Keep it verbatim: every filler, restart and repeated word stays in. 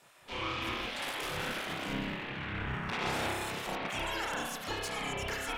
Spacciare di cose